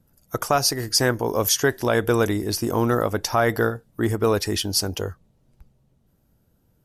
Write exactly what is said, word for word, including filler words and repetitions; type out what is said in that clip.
A classic example of strict liability is the owner of a tiger rehabilitation center.